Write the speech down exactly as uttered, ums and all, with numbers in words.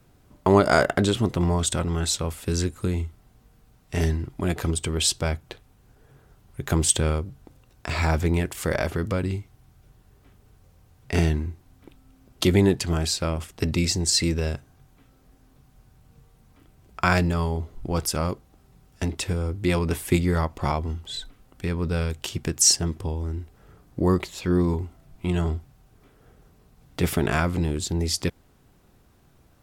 I want. I, I just want the most out of myself physically, and when it comes to respect, when it comes to having it for everybody, and giving it to myself, the decency that I know what's up, and to be able to figure out problems, be able to keep it simple and work through, you know, different avenues and these different